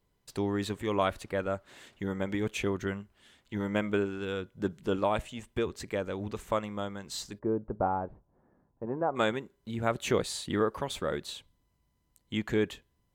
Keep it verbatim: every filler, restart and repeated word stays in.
stories of your life together. You remember your children. You remember the, the, the life you've built together, all the funny moments, the good, the bad. And in that moment, you have a choice. You're at a crossroads. You could